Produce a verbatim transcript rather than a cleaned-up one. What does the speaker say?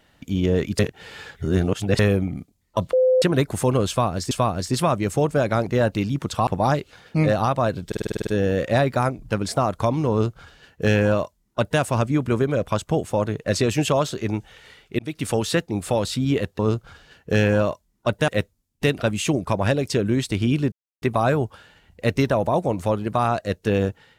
i, uh, i dag. Uh, og simpelthen ikke kunne få noget svar. Altså det svar, altså det svar vi har fået hver gang, det er, at det er lige på trap på vej. Mm. Uh, arbejdet uh, er i gang. Der vil snart komme noget. Uh, og derfor har vi jo blevet ved med at presse på for det. Altså jeg synes også, en, en vigtig forudsætning for at sige, at både... Uh, og der, at den revision kommer heller ikke til at løse det hele. Det var jo, at det, der var baggrunden for det, det var, at, uh,